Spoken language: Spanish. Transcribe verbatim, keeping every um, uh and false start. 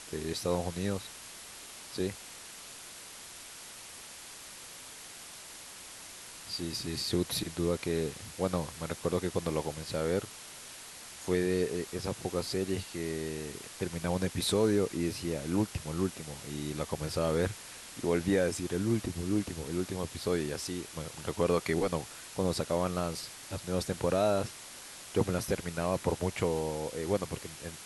de Estados Unidos, ¿sí? Sí, sí, sí, sin duda que, bueno, me recuerdo que cuando lo comencé a ver fue de eh, esas pocas series que terminaba un episodio y decía el último, el último, y lo comenzaba a ver y volvía a decir el último, el último, el último episodio y así. Me recuerdo que, bueno, cuando sacaban las, las nuevas temporadas, yo me las terminaba por mucho, eh, bueno, porque en-